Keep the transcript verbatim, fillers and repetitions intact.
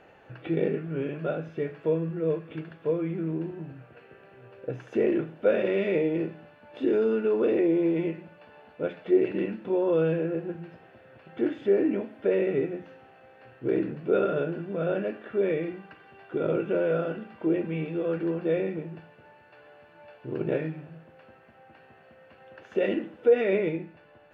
Killing myself from looking for you. I said a fan to the wind. My standing point to send your face. With burn when I crave, cause I am screaming on your name. Your name. Send fame.